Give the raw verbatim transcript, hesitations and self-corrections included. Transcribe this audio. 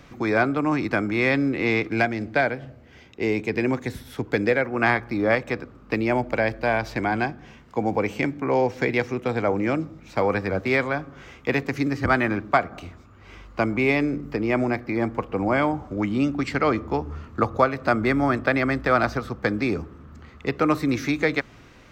Cuidándonos y también eh, lamentar eh, que tenemos que suspender algunas actividades que t- teníamos para esta semana, como por ejemplo Feria Frutos de la Unión, Sabores de la Tierra, era este fin de semana en el parque. También teníamos una actividad en Puerto Nuevo, Huillinco y Choroico, los cuales también momentáneamente van a ser suspendidos. Esto no significa que